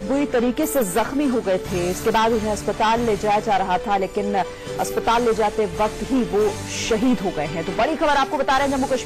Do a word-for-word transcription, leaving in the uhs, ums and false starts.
बुरी तरीके से जख्मी हो गए थे। इसके बाद उन्हें अस्पताल ले जाया जा रहा था, लेकिन अस्पताल ले जाते वक्त ही वो शहीद हो गए हैं। तो बड़ी खबर आपको बता रहे हैं जम्मू कश्मीर